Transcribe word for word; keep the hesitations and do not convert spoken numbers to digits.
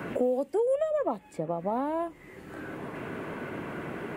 কতগুলো আমার বাচ্চা বাবা।